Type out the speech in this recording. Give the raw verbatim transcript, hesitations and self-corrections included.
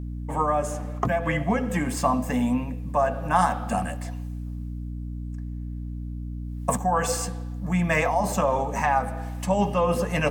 over us that we would do something but not done it. Of course, we may also have told those in